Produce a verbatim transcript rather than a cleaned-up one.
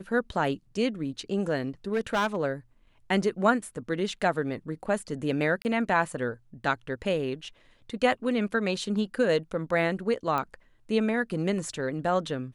her plight did reach England through a traveler, and at once the British government requested the American ambassador, Doctor Page, to get what information he could from Brand Whitlock, the American minister in Belgium.